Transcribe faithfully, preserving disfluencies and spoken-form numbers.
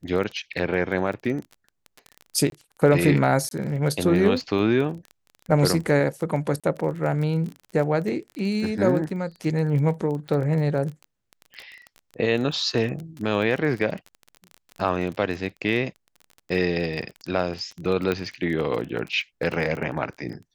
George R R. Martin. Sí, fueron eh, filmadas en el mismo estudio. En el mismo estudio. La fueron... música fue compuesta por Ramin Djawadi y uh-huh. la última tiene el mismo productor general. Eh, no sé, me voy a arriesgar. A mí me parece que eh, las dos las escribió George R R. Martin.